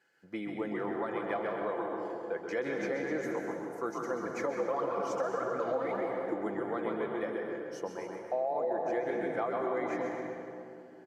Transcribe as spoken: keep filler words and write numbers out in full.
be when you're riding down the road. The jetting changes from when you first turn the choke on and start in the morning to when you're running midday. So make all your jetting evaluation